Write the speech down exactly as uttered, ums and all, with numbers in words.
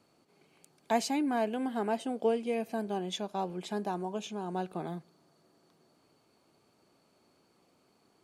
قشنگ معلومه همشون قول گرفتن دانشگاه قبول شن دماغشون رو عمل کنن.